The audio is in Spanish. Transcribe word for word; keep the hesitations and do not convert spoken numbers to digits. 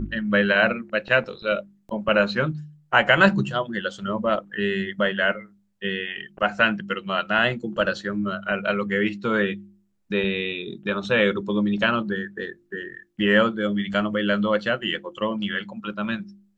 en bailar bachata, o sea, comparación. Acá la escuchamos y la sonamos ba- eh, bailar eh, bastante, pero no, nada en comparación a, a- a lo que he visto de, de, de, no sé, de grupos dominicanos, de, de, de videos de dominicanos bailando bachata y es otro nivel completamente.